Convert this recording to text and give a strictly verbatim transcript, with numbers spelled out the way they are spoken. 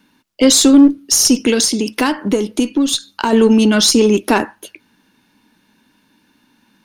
És un ciclosilicat del tipus aluminosilicat.